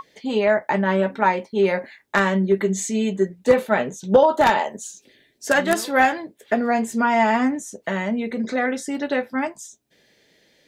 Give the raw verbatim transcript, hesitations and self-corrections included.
here and I apply it here, and you can see the difference, both hands. So I just rinse and rinse my hands, and you can clearly see the difference.